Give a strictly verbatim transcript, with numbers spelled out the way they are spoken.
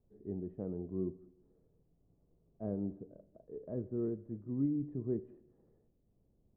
in the Shannon Group. And as there a degree to which